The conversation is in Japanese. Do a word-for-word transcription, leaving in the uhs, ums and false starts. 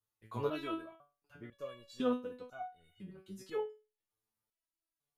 このラジオでは旅人の日常だったりとか、日々の気づきを